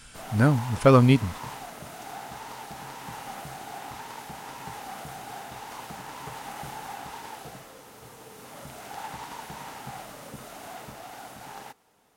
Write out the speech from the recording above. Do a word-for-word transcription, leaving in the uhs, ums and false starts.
No, the fellow needn't.